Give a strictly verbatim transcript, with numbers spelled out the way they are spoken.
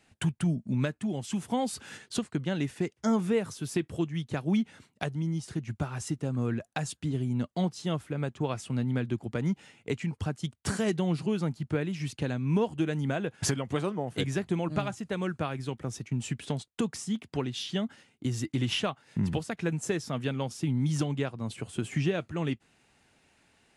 Toutou ou Matou en souffrance, sauf que bien l'effet inverse s'est produit, car oui, administrer du paracétamol, aspirine, anti-inflammatoire à son animal de compagnie est une pratique très dangereuse hein, qui peut aller jusqu'à la mort de l'animal. C'est de l'empoisonnement en fait. Exactement, le mmh. paracétamol par exemple, hein, c'est une substance toxique pour les chiens et, et les chats. Mmh. C'est pour ça que l'ANSES hein, vient de lancer une mise en garde hein, sur ce sujet, appelant les